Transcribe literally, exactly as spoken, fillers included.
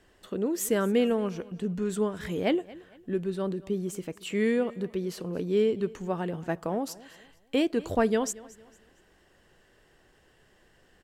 Entre nous, c'est un mélange de besoins réels, le besoin de payer ses factures, de payer son loyer, de pouvoir aller en vacances, et de croyances